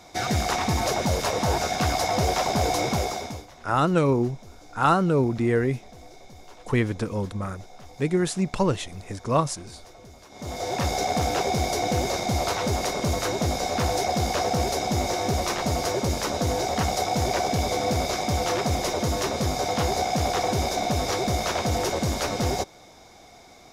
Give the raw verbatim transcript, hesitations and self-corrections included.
I know, I know, dearie, quavered the old man, vigorously polishing his glasses.